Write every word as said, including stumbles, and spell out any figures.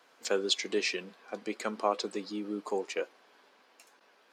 feathers tradition had become part of the Yiwu culture.